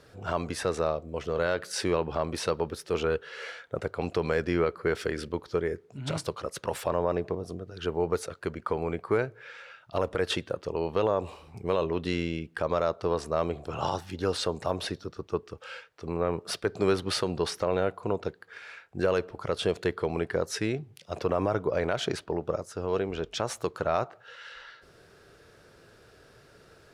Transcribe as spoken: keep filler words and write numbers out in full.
Hanbí sa za možno reakciu, alebo hanbí sa vôbec to, že na takomto médiu, ako je Facebook, ktorý je mm-hmm. častokrát sprofanovaný, povedzme, takže vôbec akoby komunikuje, ale prečíta to, lebo veľa, veľa ľudí, kamarátov a známych, veľa, videl som tam si toto, toto, to, to. Spätnú väzbu som dostal nejakú, no tak ďalej pokračujem v tej komunikácii a to na margo aj našej spolupráce hovorím, že častokrát